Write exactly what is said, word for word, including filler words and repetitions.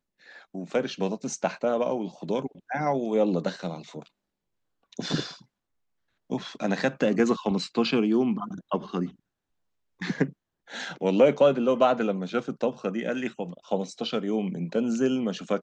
وفارش بطاطس تحتها بقى والخضار وبتاع، ويلا دخل على الفرن. اوف. اوف، انا خدت اجازه خمستاشر يوم بعد الطبخه دي. والله قائد اللي هو بعد لما شاف الطبخه دي قال لي خم- خمستاشر يوم انت انزل ما اشوفك.